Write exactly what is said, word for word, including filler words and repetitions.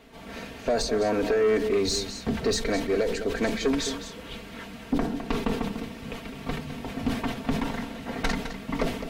First thing we want to do is disconnect the electrical connections.